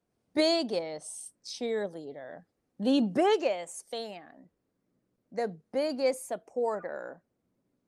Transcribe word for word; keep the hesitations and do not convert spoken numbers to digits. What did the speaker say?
biggest cheerleader, the biggest fan, the biggest supporter